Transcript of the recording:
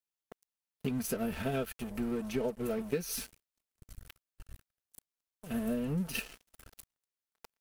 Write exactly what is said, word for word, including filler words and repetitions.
things I have to do a job like this. And